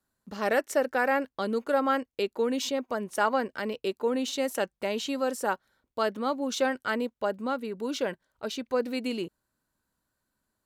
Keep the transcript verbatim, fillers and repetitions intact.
भारत सरकारान अनुक्रमान एकुणीश्शें पंचावन आनी एकुणीश्शें सत्त्यांयशीं वर्सा पद्मभूषण आनी पद्मविभूषण अशी पदवी दिली.